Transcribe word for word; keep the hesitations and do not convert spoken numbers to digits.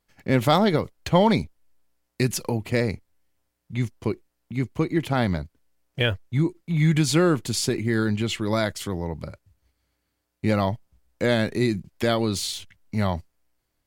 And finally I go, Tony, it's okay. You've put you've put your time in. Yeah. You you deserve to sit here and just relax for a little bit. You know? And it that was, you know,